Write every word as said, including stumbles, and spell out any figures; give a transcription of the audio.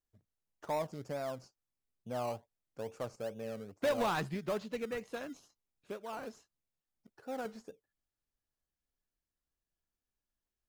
Carlton Towns, no, don't trust that man in the playoffs. Fit-wise, do, don't you think it makes sense? Fit-wise? Could I just...